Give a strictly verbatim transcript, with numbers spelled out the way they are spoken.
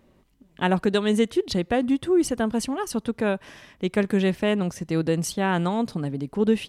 Alors que dans mes études, j'avais pas du tout eu cette impression-là, surtout que l'école que j'ai faite, donc c'était Audencia à Nantes, on avait des cours de